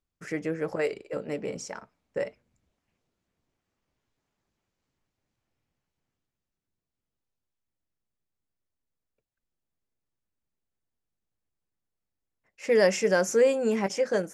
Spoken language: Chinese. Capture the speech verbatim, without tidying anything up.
不是就是会有那边想，对。是的，是的，所以你还是很